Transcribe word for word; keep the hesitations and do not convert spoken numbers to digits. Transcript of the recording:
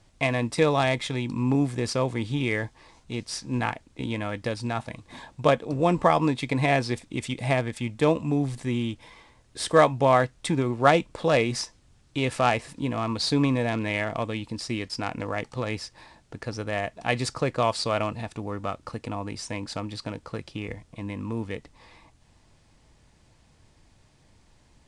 And until I actually move this over here, it's not, you know, it does nothing. But one problem that you can have is if, if you have if you don't move the scrub bar to the right place, if I, you know, I'm assuming that I'm there, although you can see it's not in the right place because of that. I just click off so I don't have to worry about clicking all these things. So I'm just going to click here and then move it.